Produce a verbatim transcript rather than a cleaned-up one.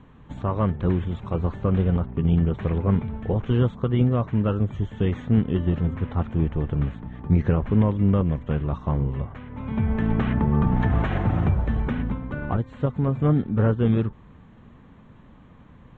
Саған тәуелсіз Қазақстан деген атпен ұйымдастырылған отыз жасқа дейінгі ақындардың сөз сайысын өздеріңізге тартып өтіп отырмыз. Микрофон алдында Нұртай Лаханұлы. Айтыс сахнасынан біраздан бері